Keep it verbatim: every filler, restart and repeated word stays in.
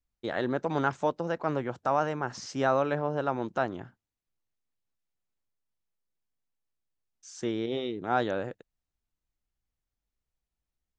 Y a él me tomó unas fotos de cuando yo estaba demasiado lejos de la montaña. Sí, no, yo de-